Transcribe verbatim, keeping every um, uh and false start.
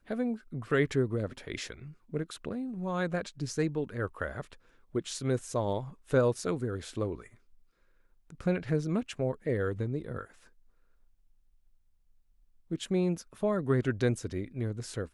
Having greater gravitation would explain why that disabled aircraft, which Smith saw, fell so very slowly. The planet has much more air than the Earth, which means far greater density near the surface.